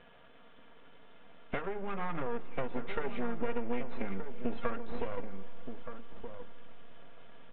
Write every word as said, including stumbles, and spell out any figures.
Everyone on earth has a treasure that awaits him, his heart said.